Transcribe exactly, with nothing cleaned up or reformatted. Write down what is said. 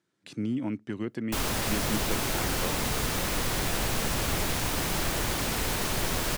Knie und berührte mich.